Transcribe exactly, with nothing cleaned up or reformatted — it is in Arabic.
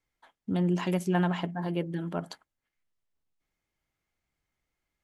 من الحاجات اللي انا بحبها جدا برضو.